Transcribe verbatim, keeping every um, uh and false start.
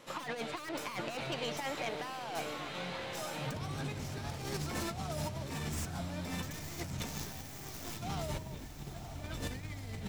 Convention and Exhibition Center